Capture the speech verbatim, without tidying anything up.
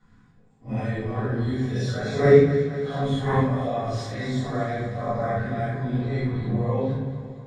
My our youth especially comes from a space where I felt I cannot communicate with the world.